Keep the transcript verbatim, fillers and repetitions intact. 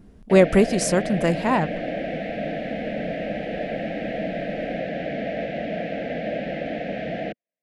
We're pretty certain they have.